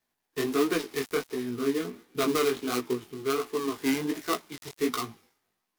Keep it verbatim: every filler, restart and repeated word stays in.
Entonces estas se enrollan dándoles la acostumbrada forma cilíndrica y se secan.